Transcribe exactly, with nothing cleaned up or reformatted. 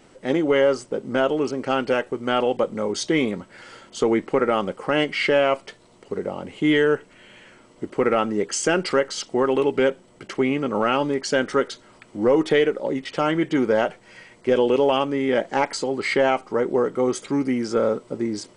anywheres that metal is in contact with metal but no steam. So we put it on the crankshaft, put it on here, we put it on the eccentrics, squirt a little bit between and around the eccentrics, rotate it each time you do that, get a little on the uh, axle, the shaft, right where it goes through these, uh, these